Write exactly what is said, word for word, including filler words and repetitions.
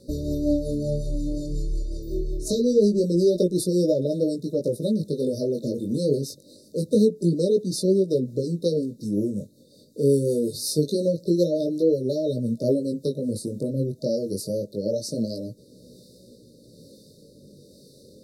Saludos y bienvenidos a otro episodio de Hablando veinticuatro Frank, este que les habla Cabri Nieves. Este es el primer episodio del veinte veintiuno. Eh, sé que no estoy grabando, ¿verdad? Lamentablemente, como siempre me ha gustado que sea toda la semana.